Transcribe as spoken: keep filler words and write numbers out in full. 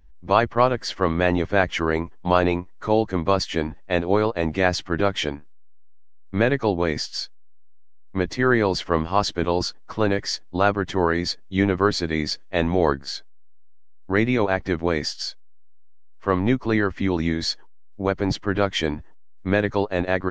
Byproducts from manufacturing, mining, coal combustion, and oil and gas production. Medical wastes. Materials from hospitals, clinics, laboratories, universities, and morgues. Radioactive wastes. From nuclear fuel use, weapons production, medical and agricultural